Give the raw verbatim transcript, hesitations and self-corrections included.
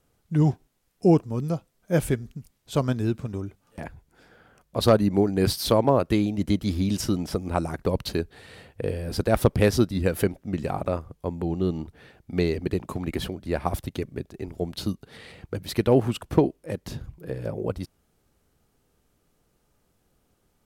nu otte måneder af femten, som er nede på nul. Ja. Og så er de i mål næste sommer, og det er egentlig det, de hele tiden sådan har lagt op til. Uh, så derfor passede de her femten milliarder om måneden med, med den kommunikation, de har haft igennem et, en rumtid. Men vi skal dog huske på, at uh, over de